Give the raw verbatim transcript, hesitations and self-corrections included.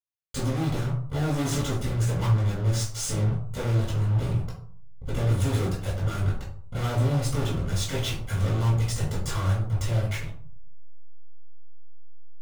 To the reader, all these little things that one woman missed seem very little indeed, but they were vivid at the moment, and I have always thought of them as stretching over a long extent of time and territory.